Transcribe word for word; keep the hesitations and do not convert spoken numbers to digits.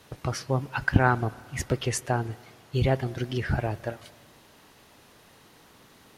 послом Акрамом из Пакистана и рядом других ораторов.